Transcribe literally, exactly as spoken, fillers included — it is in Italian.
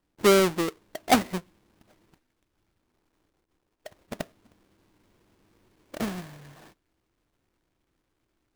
Baby.